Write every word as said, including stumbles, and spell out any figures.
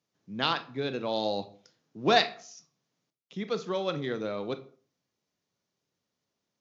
Not good at all. Wex, keep us rolling here, though. What